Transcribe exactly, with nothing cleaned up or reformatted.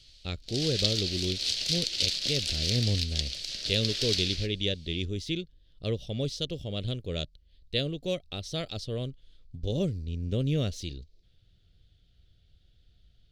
আকৌ এবাৰ ল'বলৈ মোৰ একেবাৰে মন নাই। তেওঁলোকৰ ডেলিভাৰী দিয়াত দেৰি হৈছিল আৰু সমস্যাটো সমাধান কৰাত তেওঁলোকৰ আচাৰ-আচৰণ বৰ নিন্দনীয় আছিল।